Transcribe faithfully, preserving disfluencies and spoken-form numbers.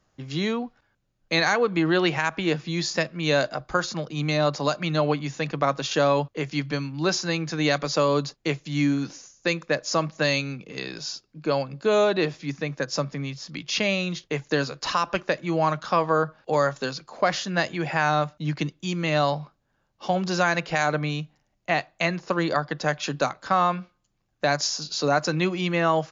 If you, and I would be really happy if you sent me a, a personal email to let me know what you think about the show. If you've been listening to the episodes, if you think that something is going good, if you think that something needs to be changed, if there's a topic that you want to cover, or if there's a question that you have, you can email Home Design Academy at n three architecture dot com. That's so that's a new email